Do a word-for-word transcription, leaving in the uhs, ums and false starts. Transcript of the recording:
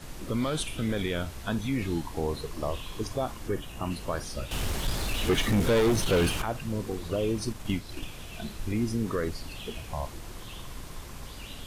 The most familiar and usual cause of love is that which comes by sight, which conveys those admirable rays of beauty and pleasing graces to the heart.